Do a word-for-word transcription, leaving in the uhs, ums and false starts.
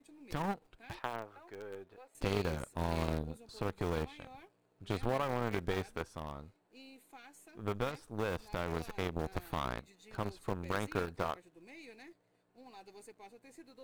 don't have good data on circulation, which is what I wanted to base this on. The best list I was able to find comes from ranker dot com.